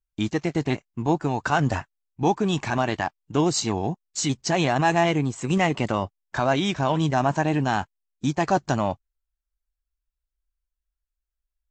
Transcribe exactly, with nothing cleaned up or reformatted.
いてててて、僕を噛んだ。僕に噛まれた。どうしよう？ちっちゃいアマガエルに過ぎないけど、可愛い顔に騙されるな。痛かったの？